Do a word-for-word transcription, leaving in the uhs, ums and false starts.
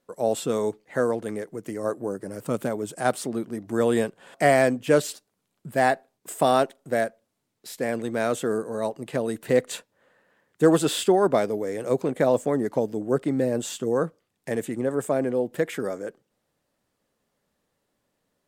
also heralding it with the artwork. And I thought that was absolutely brilliant. And just that font that Stanley Mauser or Alton Kelly picked. There was a store, by the way, in Oakland, California called the Working Man's Store. And if you can ever find an old picture of it,